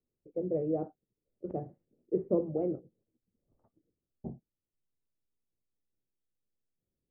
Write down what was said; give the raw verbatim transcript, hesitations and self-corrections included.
que en realidad, o sea, son buenos.